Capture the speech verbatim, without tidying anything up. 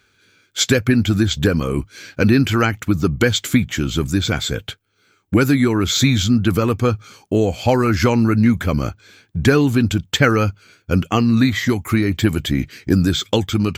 Step into this demo and interact with the best features of this asset. Whether you're a seasoned developer or horror genre newcomer, delve into terror and unleash your creativity in this ultimate